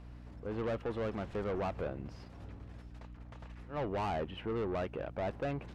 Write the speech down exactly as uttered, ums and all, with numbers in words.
Laser rifles are like my favorite weapons. I don't know why, I just really like it, but I think